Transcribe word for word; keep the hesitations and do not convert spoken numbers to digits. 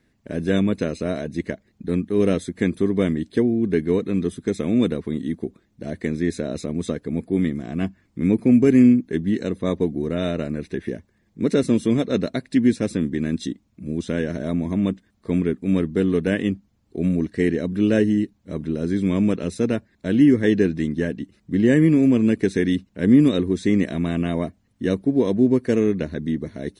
a ja matasa a jika don ɗora su kan turba mai kyau daga waɗanda suka samu madafun iko, da hakan zai sa a samu sakamako mai ma'ana maimakon barin ɗabi'ar fafa gora ranar tafiya. Matasan sun haɗa da activist Hassan Binanci, Musa Yahaya Muhammad, Comrade Umar Bello Da'in, Ummul Kairi Abdullahi, Abdulaziz Muhammad Asada, Aliyu Haidar Dingyadi, Bilyaminu Umar Nakasari, Aminu Alhussaini Amanawa, Yakubu Abubakar da Habiba Haki.